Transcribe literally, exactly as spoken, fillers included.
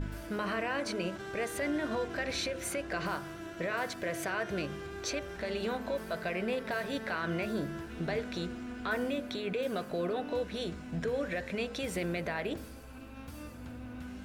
महाराज ने प्रसन्न होकर शिव से कहा, राजप्रसाद में छिपकलियों को पकड़ने का ही काम नहीं, बल्कि अन्य कीड़े मकोड़ों को भी दूर रखने की जिम्मेदारी